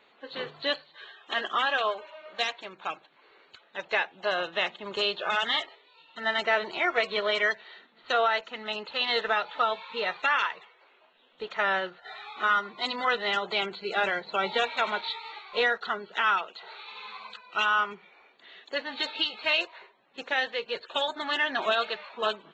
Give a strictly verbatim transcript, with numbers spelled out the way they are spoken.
which is just an auto vacuum pump. I've got the vacuum gauge on it, and then I got an air regulator so I can maintain it at about twelve P S I, because um, any more than that will damage the udder, so I adjust how much air comes out. Um, this is just heat tape, because it gets cold in the winter and the oil gets plugged